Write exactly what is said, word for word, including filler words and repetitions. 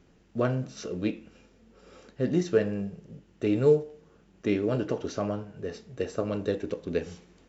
once a week, at least when they know they want to talk to someone, there's there's someone there to talk to them.